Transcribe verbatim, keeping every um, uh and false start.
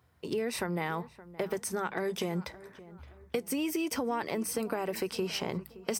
years from now, if it's not urgent. It's easy to want instant gratification,